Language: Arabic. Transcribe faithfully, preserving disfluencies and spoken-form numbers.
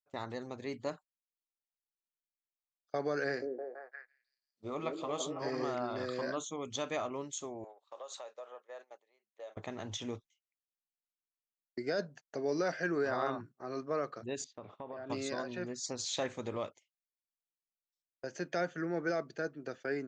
عن ريال مدريد ده. خبر ايه؟ بيقول لك خلاص ان هم ال- خلصوا جابي الونسو، خلاص هيدرب ريال مدريد مكان انشيلوتي. بجد؟ طب والله حلو يا اه، عم، على البركة. لسه الخبر يعني أنا خلصان، شايف. لسه شايفه دلوقتي. بس انت عارف اللي هما بيلعب بتلات مدافعين،